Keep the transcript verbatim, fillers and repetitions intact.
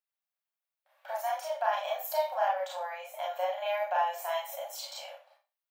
Presented by Instech Laboratories and Veterinary Bioscience Institute.